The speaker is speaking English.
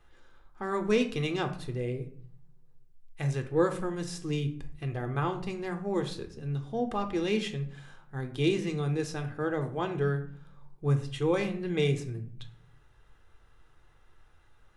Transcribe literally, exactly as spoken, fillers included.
are awakening up today, as it were from a sleep, and are mounting their horses, and the whole population are gazing on this unheard of wonder with joy and amazement.